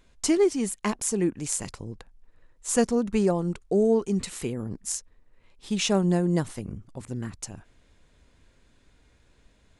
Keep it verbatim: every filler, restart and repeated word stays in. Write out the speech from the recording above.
till it is absolutely settled, settled beyond all interference, he shall know nothing of the matter.